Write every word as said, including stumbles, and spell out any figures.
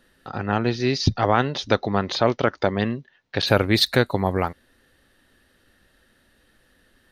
Anàlisis abans de començar el tractament que servisca com a blanc.